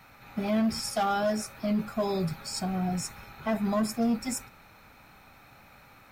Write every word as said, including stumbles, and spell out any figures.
Band saws and cold saws have mostly displaced